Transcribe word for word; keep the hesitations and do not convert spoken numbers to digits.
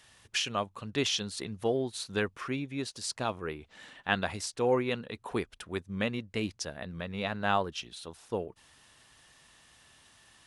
of conditions involves their previous discovery and a historian equipped with many data and many analogies of thought.